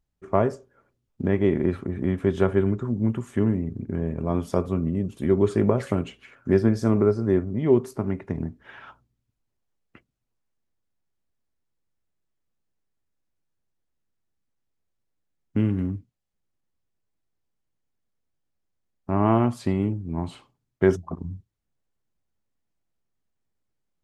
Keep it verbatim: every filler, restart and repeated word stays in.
faz, né? Que ele, ele fez- já fez muito, muito filme é, lá nos Estados Unidos e eu gostei bastante, mesmo ele sendo brasileiro. E outros também que tem, né? Uhum. Ah, sim, nossa, pesado.